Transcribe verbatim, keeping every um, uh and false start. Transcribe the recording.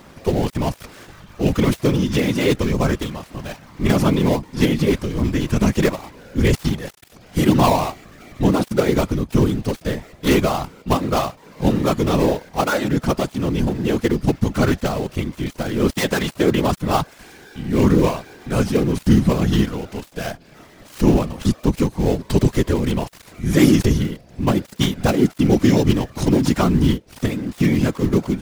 と申します。多くの人に ジェイジェイ と呼ばれていますので、皆さんにも ジェイジェイ と呼んでいただければ嬉しいです。昼間はモナシ大学の教員として映画、漫画、音楽などあらゆる形の日本におけるポップカルチャーを研究したり教えたりしておりますが、夜はラジオのスーパーヒーローとして昭和のヒット曲を届けております。ぜひぜひ毎月だいいち木曜日のこの時間にせんきゅうひゃくろくじゅう